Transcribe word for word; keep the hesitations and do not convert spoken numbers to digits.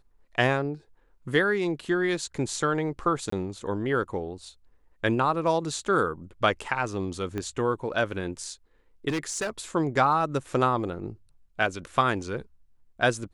and very incurious concerning persons or miracles, and not at all disturbed by chasms of historical evidence, it accepts from God the phenomenon, as it finds it, as the